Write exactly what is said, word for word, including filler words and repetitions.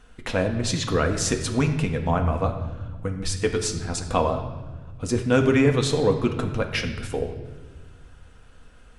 Declare Missus Gray sits winking at my mother when Miss Ibbotson has a colour, as if nobody ever saw a good complexion before.